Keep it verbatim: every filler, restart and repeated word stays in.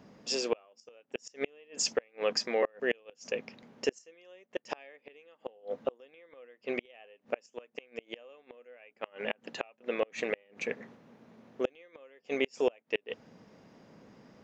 as well so that the simulated spring looks more realistic. To simulate the tire hitting a hole, a linear motor can be added by selecting the yellow motor icon at the top of the motion manager. Linear motor can be selected